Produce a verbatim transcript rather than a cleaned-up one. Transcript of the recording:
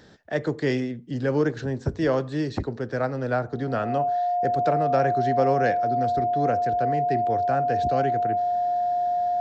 Ecco che i, i lavori che sono iniziati oggi si completeranno nell'arco di un anno e potranno dare così valore ad una struttura certamente importante e storica per il